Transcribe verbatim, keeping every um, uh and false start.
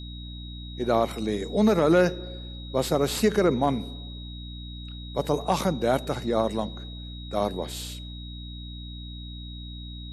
het daar gelê. Onder hulle was daar 'n sekere man, wat al agt en dertig jaar lank daar was.